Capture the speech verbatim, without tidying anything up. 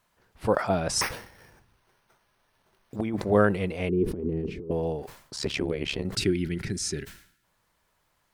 for us, we weren't in any financial situation to even consider